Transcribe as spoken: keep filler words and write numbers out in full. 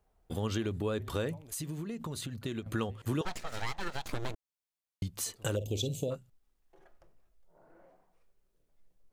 Ranger le bois est prêt. Si vous voulez consulter le plan, vous le retrouverez dans votre magasin. À la prochaine fois.